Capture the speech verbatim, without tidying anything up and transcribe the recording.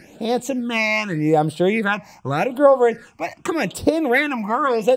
handsome man, and I'm sure you've had a lot of girlfriends, but come on, ten random girls, that